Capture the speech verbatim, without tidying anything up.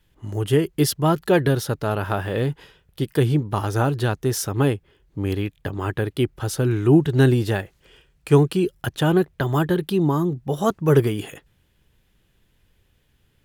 मुझे इस बात का डर सता रहा है कि कहीं बाज़ार जाते समय मेरी टमाटर की फसल लूट न ली जाए क्योंकि अचानक टमाटर की मांग बहुत बढ़ गई है।